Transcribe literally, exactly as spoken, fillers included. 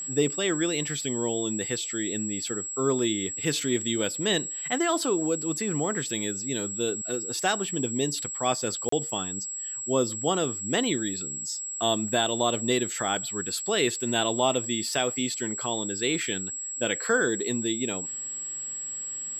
they play a really interesting role in the history, in the sort of early history of the U S Mint. And they also, what, what's even more interesting is, you know, the establishment of mints to process gold finds was one of many reasons um, that a lot of native tribes were displaced, and that a lot of the southeastern colonization that occurred in the, you know,